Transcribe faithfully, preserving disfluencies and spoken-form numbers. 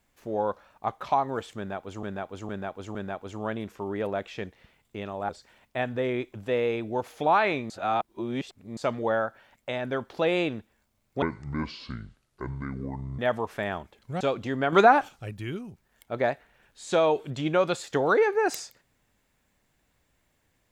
for a congressman that was that was that was that was running for re-election in Alaska, and they they were flying uh, somewhere, and their plane went missing, and they were never found. Right. So, do you remember that? I do. Okay. So, do you know the story of this?